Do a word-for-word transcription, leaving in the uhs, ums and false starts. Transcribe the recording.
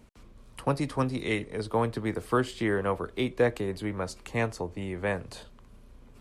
twenty twenty-eight is going to be the first year in over eight decades we must cancel the event.